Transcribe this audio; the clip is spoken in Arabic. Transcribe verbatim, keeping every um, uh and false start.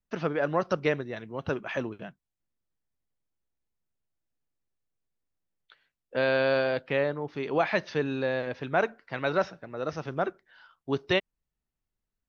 فبيبقى المرتب جامد يعني، المرتب بيبقى حلو يعني. آه كانوا في واحد في ال- في المرج، كان مدرسه كان مدرسه في المرج، والتاني